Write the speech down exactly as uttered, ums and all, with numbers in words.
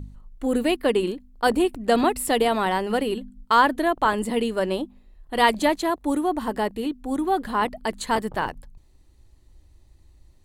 पूर्वेकडील अधिक दमट सड्या माळांवरील आर्द्र पानझडी वने राज्याच्या पूर्व भागातील पूर्व घाट आच्छादतात.